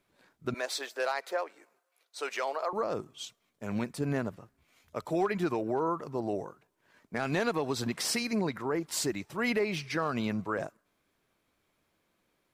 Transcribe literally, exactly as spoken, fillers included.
the message that I tell you. So Jonah arose and went to Nineveh, according to the word of the Lord. Now Nineveh was an exceedingly great city, three days' journey in breadth.